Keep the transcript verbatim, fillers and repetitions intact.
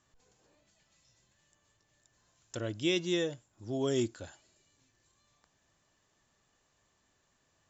трагедия в уэйко